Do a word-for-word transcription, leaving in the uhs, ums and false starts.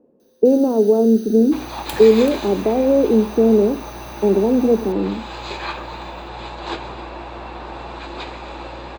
Emma Winsby est née à Barrow-in-Furness, en Grande-Bretagne.